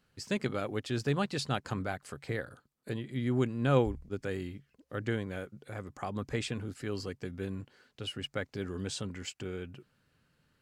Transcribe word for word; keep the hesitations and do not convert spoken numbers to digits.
you think about, which is they might just not come back for care. And you, you wouldn't know that they are doing that, have a problem, a patient who feels like they've been disrespected or misunderstood.